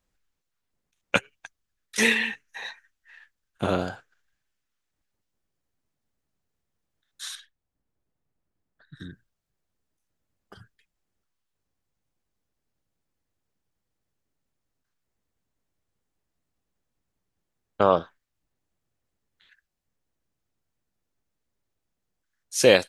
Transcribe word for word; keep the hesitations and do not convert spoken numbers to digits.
Ah, ah, certo.